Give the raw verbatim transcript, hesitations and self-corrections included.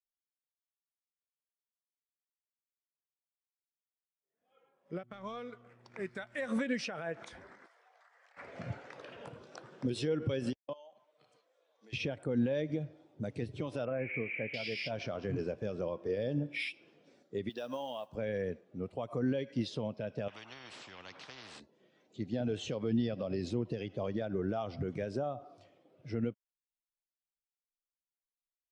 La parole est à Hervé de Charette. Monsieur le Président, mes chers collègues, ma question s'adresse au secrétaire d'État chargé des Affaires européennes. Évidemment, après nos trois collègues qui sont intervenus sur la crise qui vient de survenir dans les eaux territoriales au large de Gaza, je ne